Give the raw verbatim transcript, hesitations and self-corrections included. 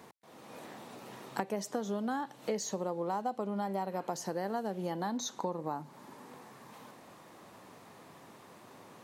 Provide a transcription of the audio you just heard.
Aquesta zona és sobrevolada per una llarga passarel·la de vianants corba.